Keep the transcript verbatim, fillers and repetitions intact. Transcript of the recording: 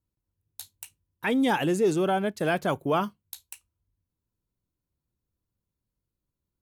Anya Ali zai zo ranar Talata kuwa?